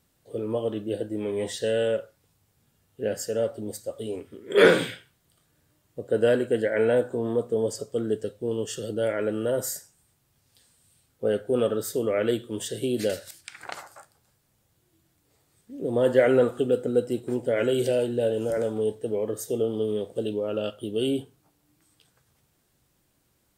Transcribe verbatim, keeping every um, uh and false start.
والمغرب يهدي من يشاء إلى صراط مستقيم. وكذلك جعلناكم أمة وسطا لتكونوا شهداء على الناس ويكون الرسول عليكم شهيدا وما جعلنا القبلة التي كنت عليها إلا لنعلم من يتبع الرسول من ينقلب على عقبيه